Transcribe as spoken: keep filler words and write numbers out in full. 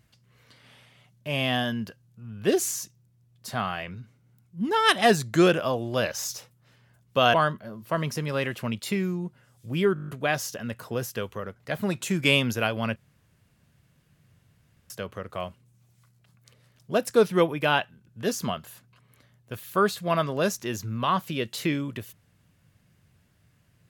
And this time, not as good a list, but Farm, Farming Simulator twenty-two, Weird West, and the Callisto Protocol. Definitely two games that I wanted. Callisto Protocol. Let's go through what we got this month. The first one on the list is Mafia two.